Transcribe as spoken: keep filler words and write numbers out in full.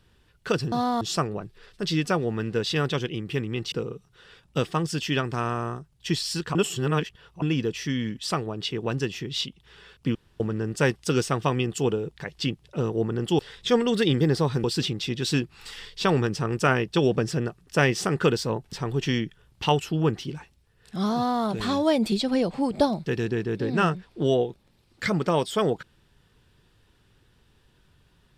课程上完，那其实在我们的线上教学的影片里面的呃方式去让他去思考，就让他顺利的去上完且完整学习。比如我们能在这个上方面做的改进，呃，我们能做。像我们录制影片的时候，很多事情其实就是像我们常在，就我本身呢、啊，在上课的时候，常会去抛出问题来。哦，抛问题就会有互动。对对对对对。嗯、那我看不到，虽然我